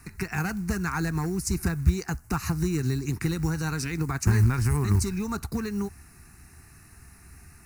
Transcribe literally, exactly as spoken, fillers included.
ردا على ما وصف بالتحضير للانقلاب، وهذا راجعينه بعد شوي. انت اليوم تقول انه